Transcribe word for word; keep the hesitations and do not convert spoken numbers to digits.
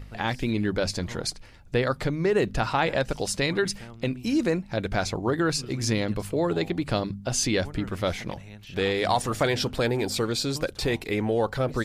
acting in your best interest. They are committed to high ethical standards and even had to pass a rigorous exam before they could become a C F P professional. They offer financial planning and services that take a more comprehensive